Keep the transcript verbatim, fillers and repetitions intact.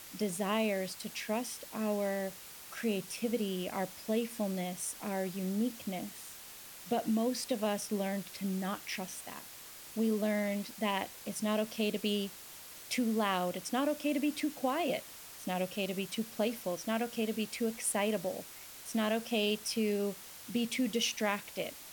desires to trust our creativity, our playfulness, our uniqueness. But most of us learned to not trust that. We learned that it's not okay to be too loud. It's not okay to be too quiet. It's not okay to be too playful. It's not okay to be too excitable. It's not okay to be too distracted.